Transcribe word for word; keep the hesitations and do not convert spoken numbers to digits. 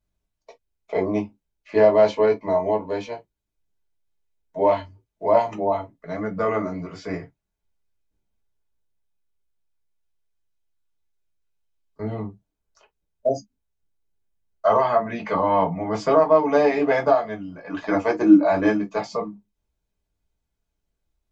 فاهمني؟ فيها بقى شوية معمار باشا. وهم وهم وهم من أيام الدولة الأندلسية. مم. بس أروح أمريكا أه بس أروح بقى ولاية إيه بعيدة عن ال- الخلافات الأهلية اللي بتحصل.